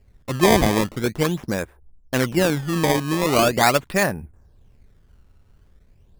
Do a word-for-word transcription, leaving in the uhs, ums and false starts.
Again I went to the tinsmith, and again he made me a rug out of tin.